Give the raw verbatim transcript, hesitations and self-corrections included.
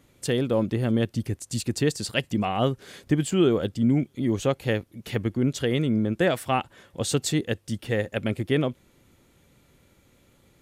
talte om det her med, at de, kan, de skal testes rigtig meget. Det betyder jo, at de nu jo så kan, kan begynde træningen, men derfra og så til, at, de kan, at man kan genop